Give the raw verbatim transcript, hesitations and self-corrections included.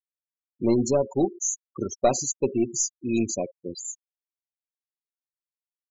Menja cucs, crustacis petits i insectes.